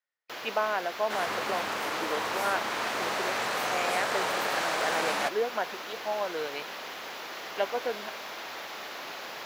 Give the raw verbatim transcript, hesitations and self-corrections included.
ที่บ้าน แล้วก็มาทดลองขับดูรถว่าผงชูรสแท้เป็นสีอะไร อะไรอย่างเงี้ย เลือกมาทุกยี่ห้อเลย แล้วก็จน